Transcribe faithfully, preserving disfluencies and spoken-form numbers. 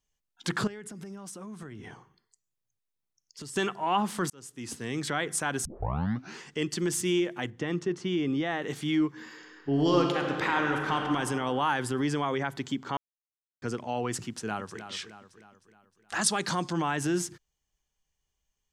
declared something else over you. So sin offers us these things, right? Satisfaction, intimacy, identity, and yet if you look at the pattern of compromise in our lives, the reason why we have to keep compromising is because it always keeps it out of reach. That's why compromises